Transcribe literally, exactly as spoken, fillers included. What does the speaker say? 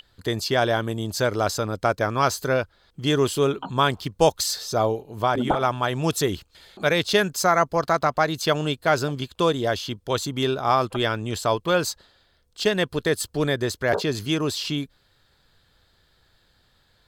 potențiale amenințări la sănătatea noastră, virusul monkeypox sau variola maimuței. Recent s-a raportat apariția unui caz în Victoria și posibil a altuia în New South Wales. Ce ne puteți spune despre acest virus și